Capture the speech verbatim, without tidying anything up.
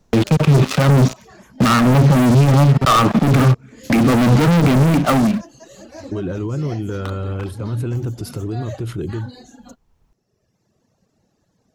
شكل الشمس مع مثلا دي نبتة على الخضرة بيبقى منظرها جميل قوي. والالوان والخامات اللي انت بتستخدمها بتفرق جدا.